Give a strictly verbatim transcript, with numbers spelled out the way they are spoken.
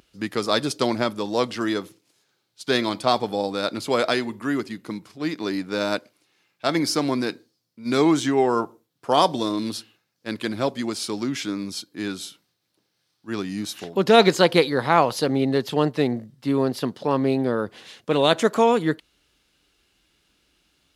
because I just don't have the luxury of staying on top of all that. And so I, I would agree with you completely that having someone that knows your problems and can help you with solutions is really useful. Well, Doug, it's like at your house. I mean, it's one thing doing some plumbing or, but electrical, you're